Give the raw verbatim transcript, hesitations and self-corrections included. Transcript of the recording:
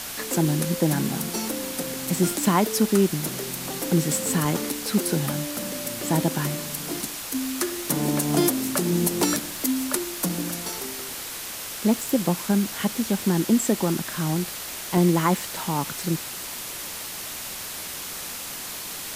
sondern miteinander. Es ist Zeit zu reden und es ist Zeit zuzuhören. Sei dabei. Letzte Woche hatte ich auf meinem Instagram-Account einen Live-Talk zum